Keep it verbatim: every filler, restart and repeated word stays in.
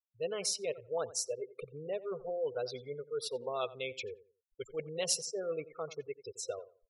then I see at once that it could never hold as a universal law of nature, which would necessarily contradict itself.